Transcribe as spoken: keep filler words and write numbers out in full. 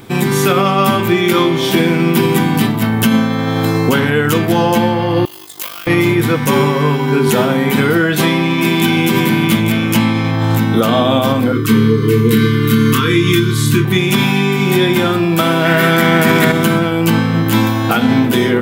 Of the ocean, where the walls rise above the Zuyder Zee. Long ago, I used to be a young man, and there